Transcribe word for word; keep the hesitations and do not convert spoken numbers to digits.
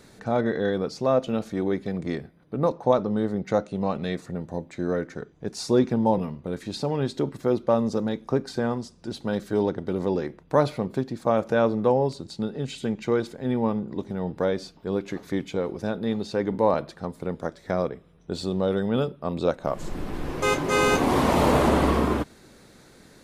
cargo area that's large enough for your weekend gear, but not quite the moving truck you might need for an impromptu road trip. It's sleek and modern, but if you're someone who still prefers buttons that make click sounds, this may feel like a bit of a leap. Priced from fifty-five thousand dollars, it's an interesting choice for anyone looking to embrace the electric future without needing to say goodbye to comfort and practicality. This is the Motoring Minute. I'm Zach Huff.